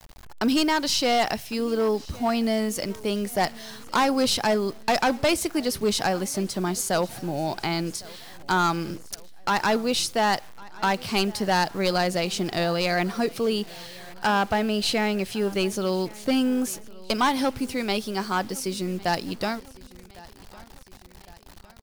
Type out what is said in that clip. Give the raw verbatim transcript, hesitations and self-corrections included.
I'm here now to share a few little pointers and things that I wish I, I, I basically just wish I listened to myself more, and um, I, I wish that I came to that realization earlier, and hopefully uh, by me sharing a few of these little things, it might help you through making a hard decision that you don't